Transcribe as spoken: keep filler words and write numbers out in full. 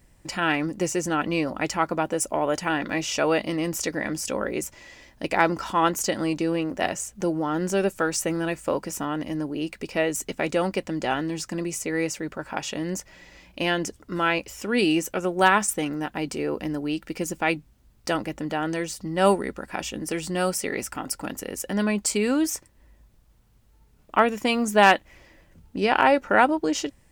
time. This is not new. I talk about this all the time. I show it in Instagram stories. Like, I'm constantly doing this. The ones are the first thing that I focus on in the week, because if I don't get them done, there's going to be serious repercussions. And my threes are the last thing that I do in the week, because if I don't get them done, there's no repercussions. There's no serious consequences. And then my twos are the things that, yeah, I probably should